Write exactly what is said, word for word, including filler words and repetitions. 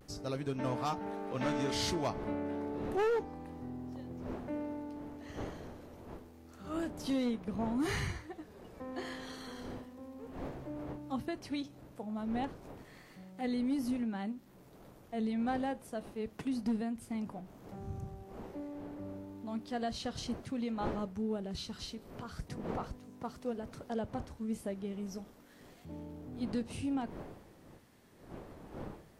dans la vie de Nora, au nom de Yeshua. Ouh. Oh, Dieu est grand. En fait, oui, pour ma mère, elle est musulmane. Elle est malade, ça fait plus de vingt-cinq ans. Donc elle a cherché tous les marabouts, elle a cherché partout, partout, partout. Elle n'a pas trouvé sa guérison. Et depuis ma...